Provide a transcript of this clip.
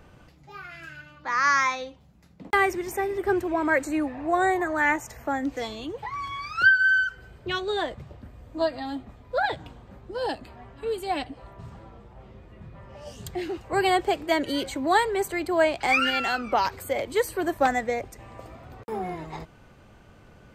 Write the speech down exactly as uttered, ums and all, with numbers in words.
Bye. Bye. Guys, we decided to come to Walmart to do one last fun thing. Y'all look. Look, Ellen. Look. Look. Who is that? We're gonna pick them each one mystery toy and then unbox it just for the fun of it.